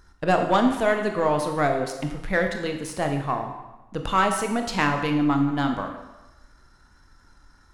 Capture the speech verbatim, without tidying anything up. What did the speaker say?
About one-third of the girls arose and prepared to leave the study hall, the Pi Sigma Tau being among the number.